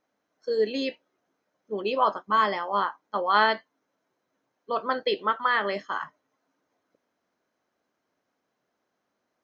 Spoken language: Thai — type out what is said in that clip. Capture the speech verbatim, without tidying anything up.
คือรีบ หนูรีบออกจากบ้านแล้วอะแต่ว่ารถมันติดมากๆเลยค่ะ